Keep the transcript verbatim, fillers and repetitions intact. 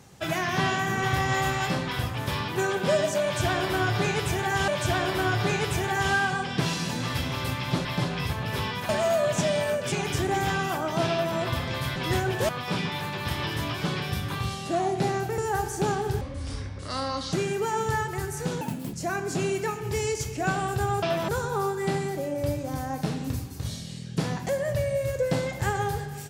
잠시 정지시켜